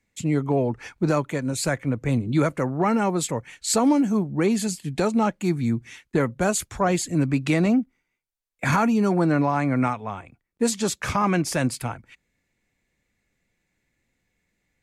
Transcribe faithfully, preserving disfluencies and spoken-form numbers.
your gold without getting a second opinion. You have to run out of a store. Someone who raises, who does not give you their best price in the beginning, how do you know when they're lying or not lying? This is just common sense time.